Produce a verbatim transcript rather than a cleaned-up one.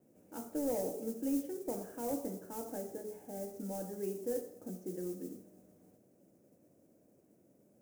After all, inflation from house and car prices has moderated considerably.